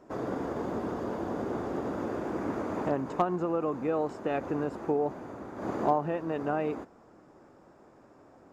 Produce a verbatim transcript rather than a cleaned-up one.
And tons of little gills stacked in this pool, all hitting at night.